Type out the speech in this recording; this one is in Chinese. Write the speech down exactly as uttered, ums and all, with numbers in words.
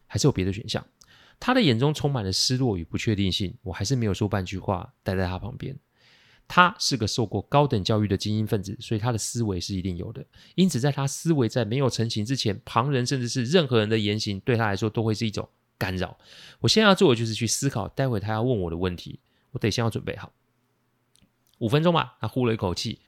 还是有别的选项。他的眼中充满了失落与不确定性，我还是没有说半句话，待在他旁边。他是个受过高等教育的精英分子，所以他的思维是一定有的，因此在他思维在没有成型之前，旁人甚至是任何人的言行对他来说都会是一种干扰。我现在要做的就是去思考待会他要问我的问题，我得先要准备好。五分钟吧，他呼了一口气，